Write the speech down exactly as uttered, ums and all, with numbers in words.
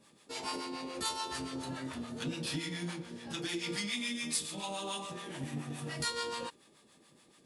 Until the baby's father